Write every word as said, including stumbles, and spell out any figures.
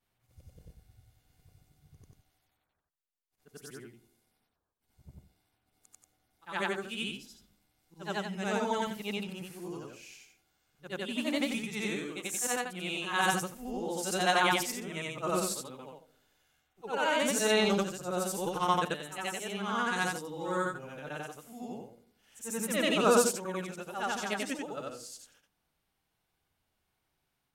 Repeat. Tell no one to think me foolish. Even if you do, accept me as a fool so that I assume me boastful. What I am saying with boastful confidence, yes, not as the Lord would, but as a fool. Since many boast according to the flesh, I do boast.